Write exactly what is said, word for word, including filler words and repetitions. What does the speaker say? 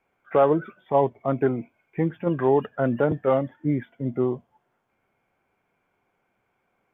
travels south until Kingston Road and then turns east into